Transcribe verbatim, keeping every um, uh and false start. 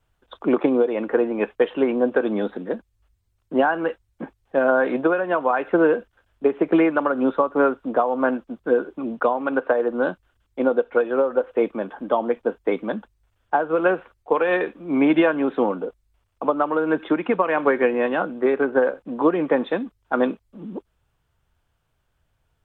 Looking very encouraging, especially ഇങ്ങനത്തെ ഒരു ന്യൂസിൽ. ഞാൻ ഇതുവരെ ഞാൻ വായിച്ചത് ബേസിക്കലി നമ്മുടെ new south Wales government government സൈഡിൽ നിന്ന് you know the ട്രഷററുടെ statement, ഡൊമിനിക്കിന്റെ statement, as well as കുറെ മീഡിയ ന്യൂസും ഉണ്ട്. അപ്പൊ നമ്മൾ ഇതിന് ചുരുക്കി പറയാൻ പോയി കഴിഞ്ഞു കഴിഞ്ഞാൽ there is a good intention. I mean,